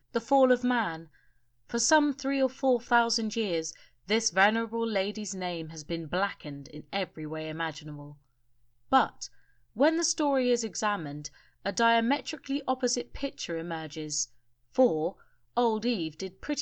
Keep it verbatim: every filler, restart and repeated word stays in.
The fall of man. For some three or four thousand years this venerable lady's name has been blackened in every way imaginable. But, when the story is examined, a diametrically opposite picture emerges; for, old Eve did pretty